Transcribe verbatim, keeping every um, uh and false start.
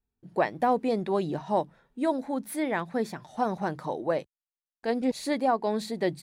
管道变多以后，用户自然会想换换口味。根据市调公司的